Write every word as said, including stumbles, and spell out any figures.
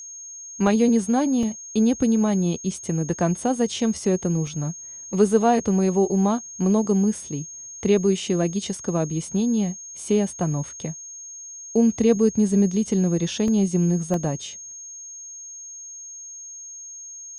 Мое незнание и непонимание истины до конца, зачем все это нужно, вызывает у моего ума много мыслей, требующие логического объяснения сей остановки. Ум требует незамедлительного решения земных задач.